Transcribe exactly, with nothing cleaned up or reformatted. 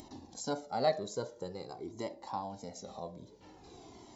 surf I like to surf the net lah if that counts as a hobby